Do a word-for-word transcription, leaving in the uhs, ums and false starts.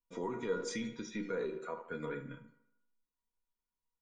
Erfolge erzielte sie bei Etappenrennen.